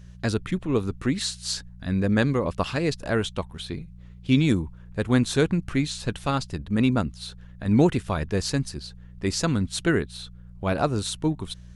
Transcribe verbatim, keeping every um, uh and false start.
As a pupil of the priests and a member of the highest aristocracy, he knew that when certain priests had fasted many months and mortified their senses, they summoned spirits, while others spoke of